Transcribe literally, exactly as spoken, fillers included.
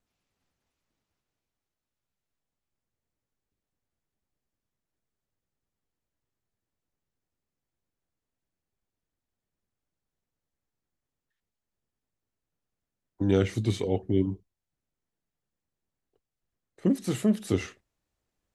Ja, ich würde das auch nehmen. fünfzig fünfzig.